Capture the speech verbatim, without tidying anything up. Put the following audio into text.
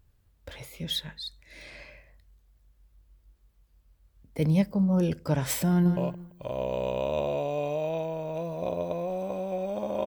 preciosas. Tenía como el corazón